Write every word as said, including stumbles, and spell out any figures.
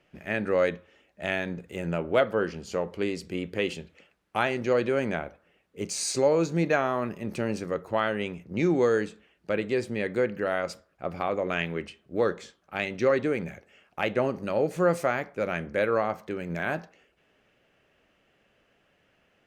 Android and in the web version, so please be patient. I enjoy doing that. It slows me down in terms of acquiring new words, but it gives me a good grasp of how the language works. I enjoy doing that. I don't know for a fact that I'm better off doing that